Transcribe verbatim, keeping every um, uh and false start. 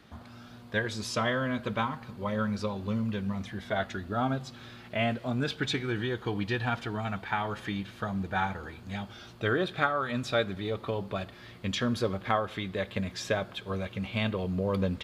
There's the siren at the back. Wiring is all loomed and run through factory grommets. And on this particular vehicle, we did have to run a power feed from the battery. Now, there is power inside the vehicle, but in terms of a power feed that can accept or that can handle more than